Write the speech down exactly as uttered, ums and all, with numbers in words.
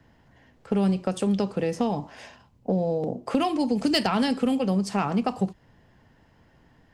그러니까 좀 더 그래서 어 그런 부분 근데 나는 그런 걸 너무 잘 아니까 걱